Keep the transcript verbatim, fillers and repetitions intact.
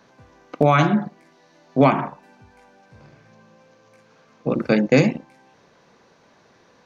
point one អូនឃើញទេ